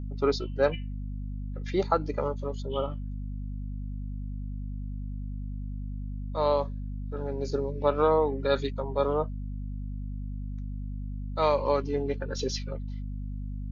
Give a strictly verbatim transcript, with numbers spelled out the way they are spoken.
توريس قدام، كان في حد كمان في نص الملعب. اه فيرمين نزل من بره وجافي كان بره. اه اه ديونج كان اساسي فعلا.